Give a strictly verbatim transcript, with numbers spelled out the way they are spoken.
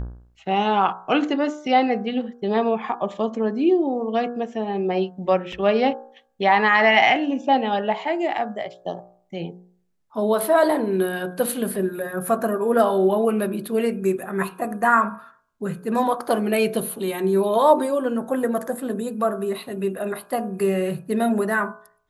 فقلت بس يعني اديله اهتمامه وحقه الفترة دي، ولغاية مثلا ما يكبر شوية، يعني على الأقل سنة ولا حاجة أبدأ أشتغل تاني. هو فعلا الطفل في الفترة الأولى أو أول ما بيتولد بيبقى محتاج دعم واهتمام أكتر من أي طفل. يعني هو اه بيقول إن كل ما الطفل بيكبر بيح- بيبقى محتاج اهتمام ودعم،